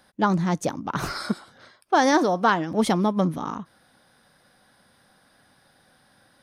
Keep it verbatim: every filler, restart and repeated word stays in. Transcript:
让他讲吧，不然人家怎么办？我想不到办法啊。